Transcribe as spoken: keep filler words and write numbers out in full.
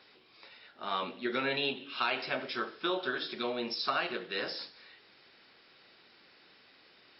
Um, you're going to need high temperature filters to go inside of this.